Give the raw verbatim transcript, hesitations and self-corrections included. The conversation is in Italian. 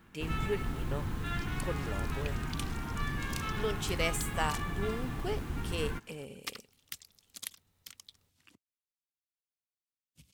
tempiolino con l'oboe. Non ci resta dunque che eh,